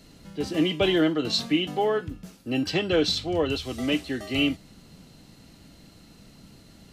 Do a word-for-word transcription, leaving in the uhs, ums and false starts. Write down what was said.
Does anybody remember the Speedboard? Nintendo swore this would make your game